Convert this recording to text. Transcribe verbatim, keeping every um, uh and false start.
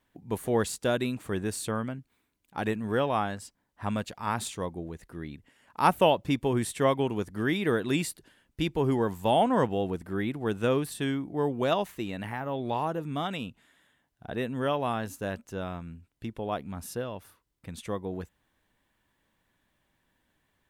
before studying for this sermon, I didn't realize how much I struggle with greed. I thought people who struggled with greed, or at least people who were vulnerable with greed, were those who were wealthy and had a lot of money. I didn't realize that um, people like myself can struggle with